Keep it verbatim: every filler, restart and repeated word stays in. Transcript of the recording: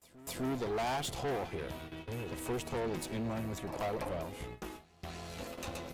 through the last hole here, the first hole that's in line with your pilot valve.